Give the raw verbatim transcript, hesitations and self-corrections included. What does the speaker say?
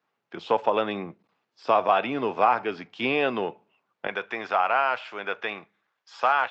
pessoal falando em Savarino, Vargas e Queno, ainda tem Zaracho, ainda tem Sacha,